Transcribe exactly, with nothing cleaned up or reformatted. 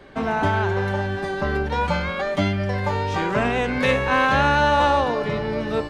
She ran me out in the